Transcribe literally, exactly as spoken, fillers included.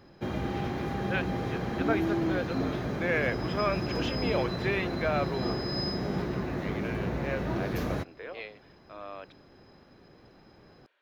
네, 연락 있었어야죠. 네, 우선 초심이 언제인가로 좀 얘기를 해야 될 것 같은데요. 예. 어,